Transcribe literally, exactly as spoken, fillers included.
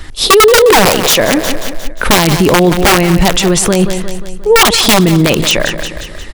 "Human nature?" cried the old boy impetuously. "What human nature?"